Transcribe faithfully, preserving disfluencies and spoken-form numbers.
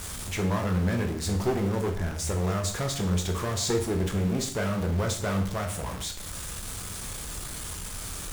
which are modern amenities, including overpass that allows customers to cross safely between eastbound and westbound platforms.